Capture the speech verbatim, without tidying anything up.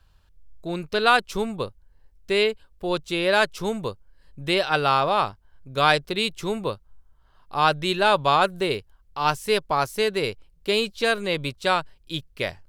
कुंतला छुंभ ते पोचेरा छुंभ दे अलावा, गायत्री छुंभ आदिलाबाद दे आस्सै-पास्सै दे केईं झरनें बिच्चा इक ऐ।